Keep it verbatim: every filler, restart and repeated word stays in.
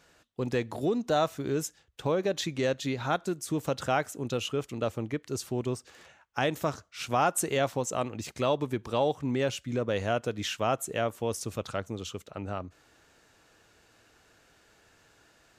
Und der Grund dafür ist, Tolga Cigerci hatte zur Vertragsunterschrift, und davon gibt es Fotos, einfach schwarze Air Force an. Und ich glaube, wir brauchen mehr Spieler bei Hertha, die schwarze Air Force zur Vertragsunterschrift anhaben.